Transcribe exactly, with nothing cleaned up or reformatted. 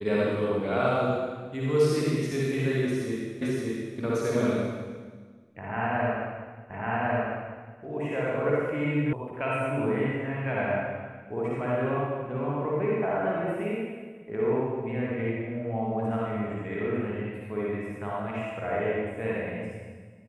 feriado prolongado. E você, que que você fez aí esse esse final de semana? Cara, cara, poxa, agora eu fiquei por causa doente, né, cara? Poxa, mas deu, deu uma aproveitada, viu? Se eu viajei com alguns amigos meus, a gente foi visitar umas praias diferentes.